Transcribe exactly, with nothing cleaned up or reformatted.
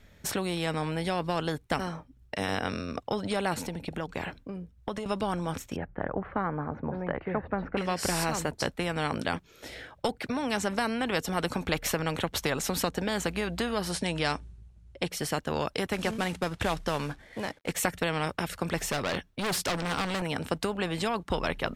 slog igenom när jag var liten. Ja. Um, och jag läste mycket bloggar. Mm. Och det var barnmatsdieter. Och fan hans moster. Kroppen skulle vara på det här sant? sättet. Det ena och det andra. Och många så vänner du vet som hade komplex över någon kroppsdel som sa till mig så gud du har så snygga X Y Z och jag tänker mm. att man inte behöver prata om Nej. exakt vad man har haft komplex över. Just av den här anledningen. För då blev jag påverkad.